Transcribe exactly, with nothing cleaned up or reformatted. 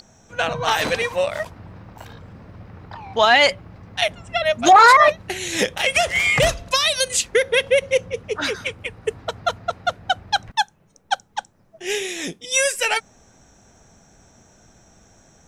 I'm not alive anymore. What? I just got hit by what? the tree. I got hit by the tree. You said I'm